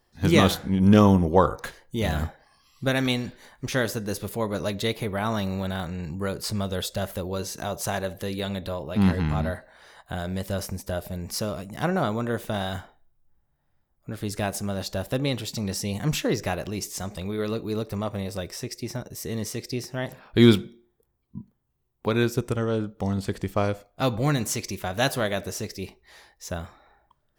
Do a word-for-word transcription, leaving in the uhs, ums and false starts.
his yeah. most known work. Yeah. You know? But I mean, I'm sure I've said this before, but like J K Rowling went out and wrote some other stuff that was outside of the young adult, like mm-hmm. Harry Potter uh, mythos and stuff. And so I don't know. I wonder if, uh, wonder if he's got some other stuff. That'd be interesting to see. I'm sure he's got at least something. We were look, we looked him up and he was like sixty, in his sixties, right? He was. What is it that I read? Born in sixty-five? Oh, born in sixty-five. That's where I got the sixty. So.